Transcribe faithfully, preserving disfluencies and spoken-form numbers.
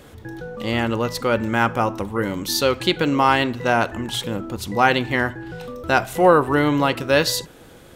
And let's go ahead and map out the rooms. So keep in mind that, I'm just going to put some lighting here, that for a room like this,